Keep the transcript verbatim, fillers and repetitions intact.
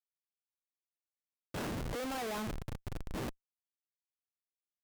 Ты моя.